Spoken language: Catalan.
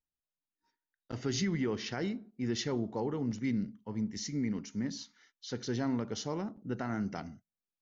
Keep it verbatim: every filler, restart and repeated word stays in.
Afegiu-hi el xai i deixeu-ho coure uns vint o vint-i-cinc minuts més, sacsejant la cassola de tant en tant.